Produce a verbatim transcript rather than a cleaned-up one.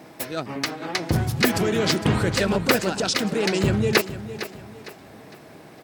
Битва режет ухо, тема бэтла тяжким бременем не